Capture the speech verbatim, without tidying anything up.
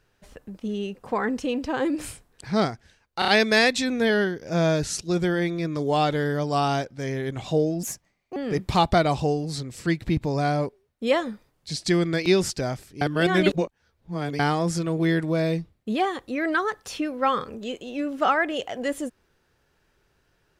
The quarantine times. Huh. I imagine they're uh, slithering in the water a lot. They're in holes. Mm. They pop out of holes and freak people out. Yeah. Just doing the eel stuff. I'm yeah, running into what, owls in a weird way. Yeah, you're not too wrong. You, you've already... This is...